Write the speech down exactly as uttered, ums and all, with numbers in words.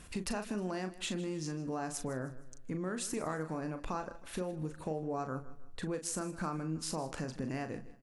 To toughen lamp chimneys and glassware, immerse the article in a pot filled with cold water, to which some common salt has been added.